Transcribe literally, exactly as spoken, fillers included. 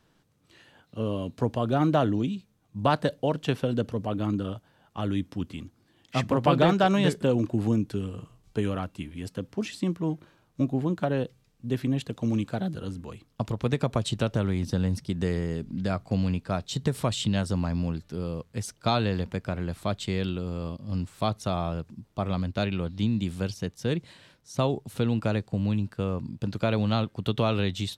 uh, propaganda lui bate orice fel de propagandă a lui Putin. Și Apropo propaganda de, nu este de... un cuvânt uh, peiorativ, este pur și simplu un cuvânt care definește comunicarea de război. Apropo de capacitatea lui Zelenski de, de a comunica, ce te fascinează mai mult? Uh, escalele pe care le face el uh, în fața parlamentarilor din diverse țări sau felul în care comunică, pentru că are un alt, cu totul alt registru